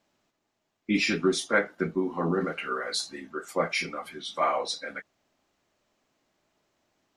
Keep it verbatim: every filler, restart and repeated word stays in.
He should respect the Buharimeter as the reflection of his vows and